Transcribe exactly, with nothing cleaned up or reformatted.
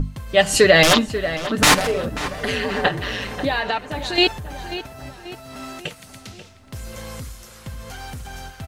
yesterday. Yesterday. Was that yeah, that was actually.